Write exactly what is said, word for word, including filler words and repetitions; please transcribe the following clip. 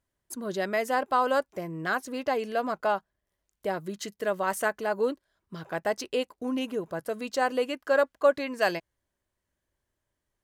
म्हज्या मेजार पावलो तेन्नाच वीट आयिल्लो म्हाका. त्या विचित्र वासाक लागून म्हाका ताची एक उंडी घेवपाचो विचार लेगीत करप कठीण जालें.